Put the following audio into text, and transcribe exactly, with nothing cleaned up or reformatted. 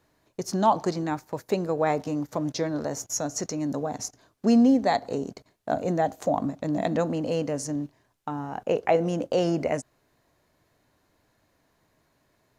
It's not good enough for finger wagging from journalists uh, sitting in the West. We need that aid uh, in that form. And I don't mean aid as in, uh, I mean aid as